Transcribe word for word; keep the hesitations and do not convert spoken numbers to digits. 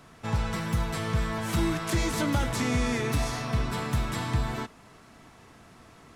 For the taste of my tears.